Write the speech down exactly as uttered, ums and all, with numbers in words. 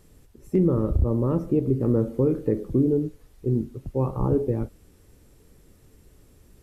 Simma war maßgeblich am Erfolg der Grünen in Vorarlberg